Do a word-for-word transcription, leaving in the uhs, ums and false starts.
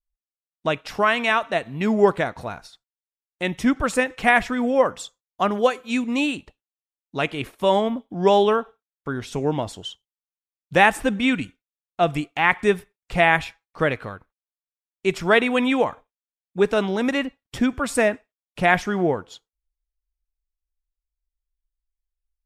like trying out that new workout class, and two percent cash rewards on what you need, like a foam roller for your sore muscles. That's the beauty of the Active Cash credit card. It's ready when you are, with unlimited two percent cash rewards.